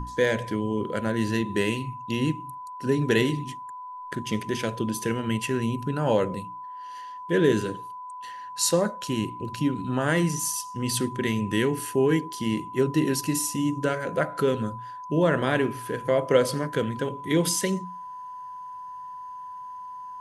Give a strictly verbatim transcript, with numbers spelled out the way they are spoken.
Perto, eu analisei bem e lembrei de que eu tinha que deixar tudo extremamente limpo e na ordem. Beleza. Só que o que mais me surpreendeu foi que eu, de- eu esqueci da, da cama. O armário ficava próximo à cama. Então eu sentei